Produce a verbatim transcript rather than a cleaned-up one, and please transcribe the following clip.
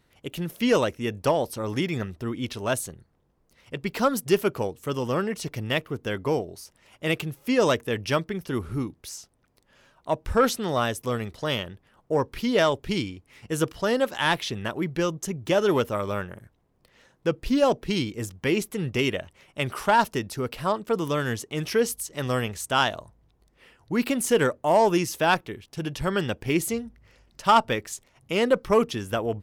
It can feel like the adults are leading them through each lesson. It becomes difficult for the learner to connect with their goals, and it can feel like they're jumping through hoops. A personalized learning plan, or P L P, is a plan of action that we build together with our learner. The P L P is based in data and crafted to account for the learner's interests and learning style. We consider all these factors to determine the pacing, topics, and approaches that will